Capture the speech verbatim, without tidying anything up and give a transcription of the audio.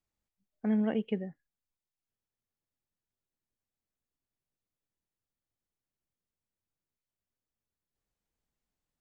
انا من رأيي كده.